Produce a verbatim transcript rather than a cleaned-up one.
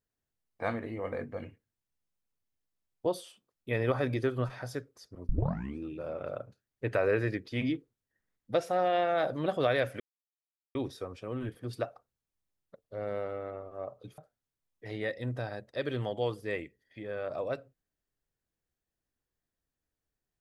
تعمل ايه ولا ايه الدنيا؟ بص، يعني الواحد جدته حست من ال- التعديلات اللي بتيجي. بس ه- بناخد عليها فلوس، فمش هنقول الفلوس لا. آه، الف- هي انت هتقابل الموضوع ازاي في آه، اوقات